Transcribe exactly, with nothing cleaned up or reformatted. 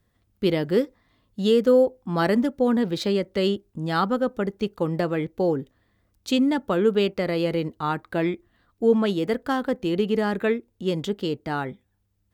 பிறகு, ஏதோ மறந்துபோன விஷயத்தை, ஞாபகப்படுத்திக் கொண்டவள் போல், சின்ன பழுவேட்டரையரின் ஆட்கள், உம்மை எதற்காகத் தேடுகிறார்கள் என்று கேட்டாள்.